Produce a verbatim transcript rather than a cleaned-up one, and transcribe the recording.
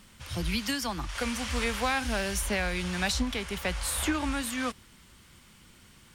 Produit deux en un. Comme vous pouvez voir, c'est une machine qui a été faite sur mesure